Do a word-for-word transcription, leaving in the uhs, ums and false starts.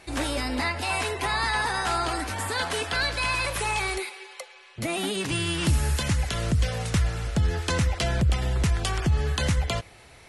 We are not getting cold, so keep on dancing, baby.